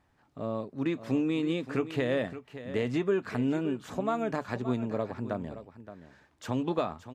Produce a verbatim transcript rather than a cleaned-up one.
어, 우리 국민이 그렇게 내 집을 갖는 소망을 다 가지고 있는 거라고 한다면 정부가